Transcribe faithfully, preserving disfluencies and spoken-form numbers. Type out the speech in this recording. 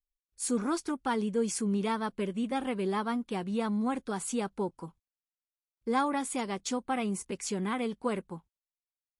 Su rostro pálido y su mirada perdida revelaban que había muerto hacía poco. Laura se agachó para inspeccionar el cuerpo.